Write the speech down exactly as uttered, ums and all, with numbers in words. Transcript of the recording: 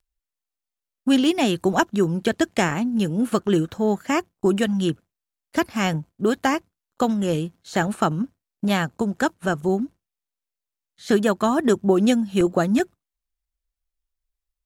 Nguyên lý này cũng áp dụng cho tất cả những vật liệu thô khác của doanh nghiệp, khách hàng, đối tác, công nghệ, sản phẩm, nhà cung cấp và vốn. Sự giàu có được bội nhân hiệu quả nhất